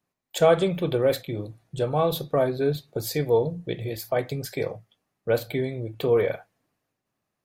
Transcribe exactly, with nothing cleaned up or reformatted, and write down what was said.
Charging to the rescue, Jamal surprises Percival with his fighting skill, rescuing Victoria.